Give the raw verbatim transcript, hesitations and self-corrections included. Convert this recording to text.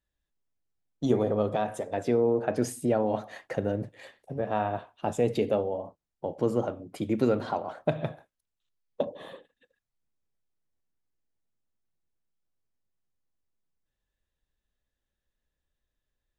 有没有没有跟他讲，他就他就笑哦，可能可能他他现在觉得我我不是很体力不是很好啊。